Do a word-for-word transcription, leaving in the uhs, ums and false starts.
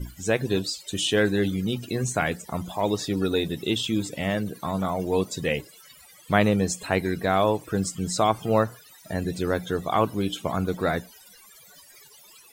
executives to share their unique insights on policy-related issues and on our world today. My name is Tiger Gao, Princeton sophomore, and the Director of Outreach for undergrad.